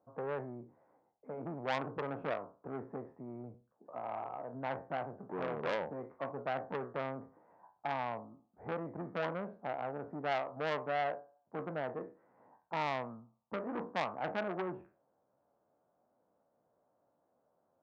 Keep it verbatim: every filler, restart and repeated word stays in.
there. He he wanted to put on a show. three sixty, uh, nice passes to play, off the backboard dunk, um, hitting three pointers. I, I want to see that more of that with the Magic. Um, but it was fun. I kind of wish